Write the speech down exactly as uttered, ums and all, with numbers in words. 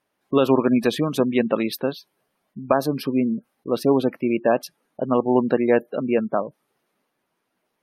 Les organitzacions ambientalistes basen sovint les seues activitats en el voluntariat ambiental.